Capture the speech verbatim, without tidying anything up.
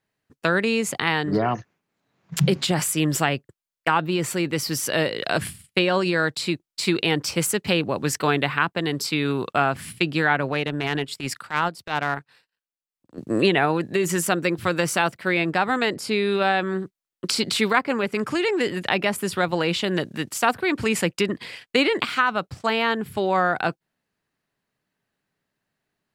thirties. And yeah. it just seems like obviously this was a, a failure to to anticipate what was going to happen and to uh, figure out a way to manage these crowds better. You know, this is something for the South Korean government to um, to, to reckon with, including, the, I guess, this revelation that the South Korean police like didn't they didn't have a plan for a